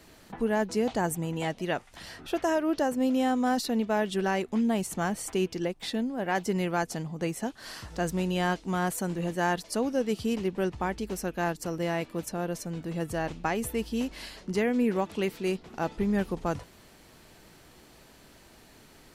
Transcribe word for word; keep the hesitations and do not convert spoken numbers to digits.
राज्य टास्मेनियातिर। श्रोताहरू, टास्मेनियामा शनिबार जुलाई उन्नाइसमा state election वा राज्य निर्वाचन हुँदैछ। टास्मेनियामा सन् दुई हजार चौधदेखि लिबरल पार्टीको सरकार चल्दै आएको छ र सन् दुई हजार बाइसदेखि जेरेमी रकलिफले प्रिमियरको पद